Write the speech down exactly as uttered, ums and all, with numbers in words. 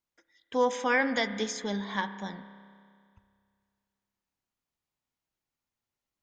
to affirm that this will happen.